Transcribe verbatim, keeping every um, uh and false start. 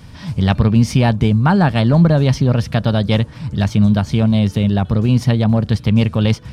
En la provincia de Málaga, el hombre había sido rescatado ayer en las inundaciones en la provincia y ha muerto este miércoles